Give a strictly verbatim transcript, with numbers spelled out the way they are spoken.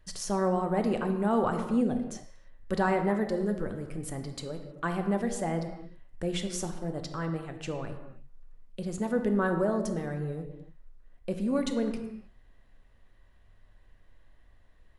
sorrow already. I know, I feel it. But I have never deliberately consented to it. I have never said, they shall suffer that I may have joy. It has never been my will to marry you. If you were to win...